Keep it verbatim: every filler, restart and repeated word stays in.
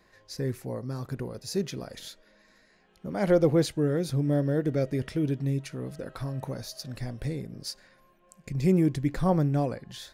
save for Malcador the Sigillite. No matter the whisperers who murmured about the occluded nature of their conquests and campaigns, it continued to be common knowledge